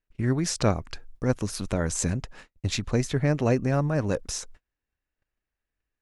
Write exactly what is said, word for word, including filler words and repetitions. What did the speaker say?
Here we stopped, breathless with our ascent, and she placed her hand lightly on my lips.